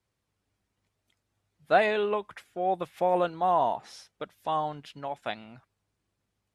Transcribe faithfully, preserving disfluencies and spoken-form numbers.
They looked for the fallen Mars, but found nothing.